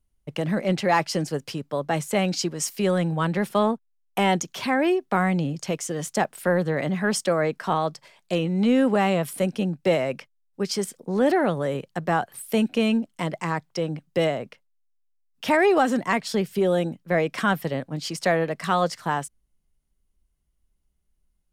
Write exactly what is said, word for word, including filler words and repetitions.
like in her interactions with people, by saying she was feeling wonderful. And Carrie Barney takes it a step further in her story called A New Way of Thinking Big, which is literally about thinking and acting big. Carrie wasn't actually feeling very confident when she started a college class.